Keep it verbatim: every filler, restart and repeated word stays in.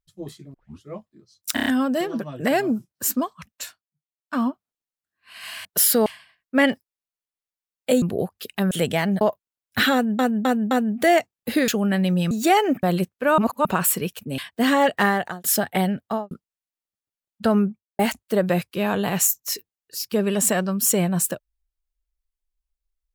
två kilometers radius. Ja, det är, det är smart. Ja. Så, men en bok äntligen. Och hade, hade, hade huvudpersonen i min igen väldigt bra kompassriktning. Det här är alltså en av de bättre böcker jag har läst, ska jag vilja säga, de senaste